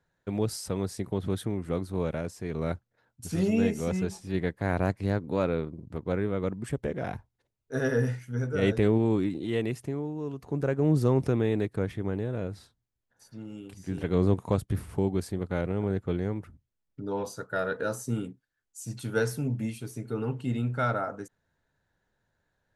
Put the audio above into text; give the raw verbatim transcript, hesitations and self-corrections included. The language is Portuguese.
emoção, assim, como se fosse um Jogos Vorazes, sei lá. Como se fosse um Sim, negócio sim. assim, você fica, caraca, e agora? Agora, agora o bicho vai pegar. É, E aí tem verdade. o. E e aí nesse tem o luto com o dragãozão também, né? Que eu achei maneiraço. Sim, Aquele sim. dragãozão que cospe fogo assim pra caramba, né? Que eu lembro. Nossa, cara, é assim, se tivesse um bicho assim que eu não queria encarar